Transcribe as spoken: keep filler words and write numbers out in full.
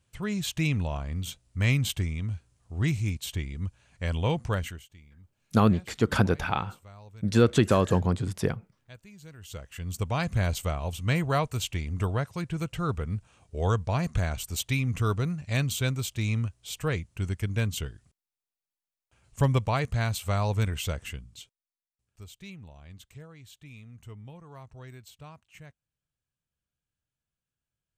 Three steam lines, main steam, reheat steam, and low pressure steam. 然后你就看着它，你知道最糟的状况就是这样。At these intersections, the bypass valves may route the steam directly to the turbine or bypass the steam turbine and send the steam straight to the condenser. From the bypass valve intersections, the steam lines carry steam to motor-operated stop check